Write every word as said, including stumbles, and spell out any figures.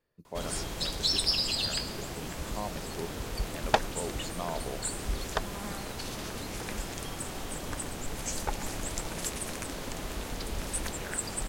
quite a comic book and a prose novel.